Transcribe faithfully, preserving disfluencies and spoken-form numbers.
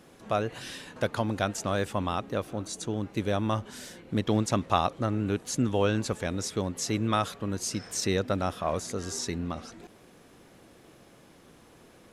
Da kommen ganz neue Formate auf uns zu und die werden wir mit unseren Partnern nutzen wollen, sofern es für uns Sinn macht. Und es sieht sehr danach aus, dass es Sinn macht.